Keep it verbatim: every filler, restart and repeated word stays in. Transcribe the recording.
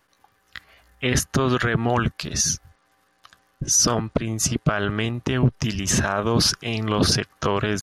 Estos remolques son principalmente utilizados en los sectores